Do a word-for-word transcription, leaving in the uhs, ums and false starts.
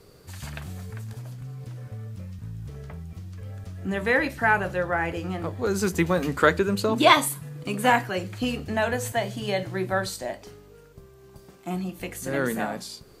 And they're very proud of their riding. And oh, what is this? He went and corrected himself? Yes, exactly. He noticed that he had reversed it, and he fixed it very himself. Very nice.